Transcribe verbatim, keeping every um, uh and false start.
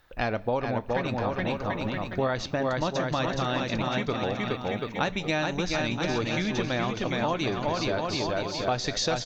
At a Baltimore printing company, where I spent much of my time in a cubicle, I began listening to a huge amount of audio cassettes by successful